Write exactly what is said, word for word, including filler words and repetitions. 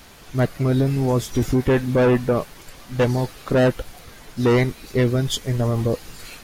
McMillan was defeated by Democrat Lane Evans in November.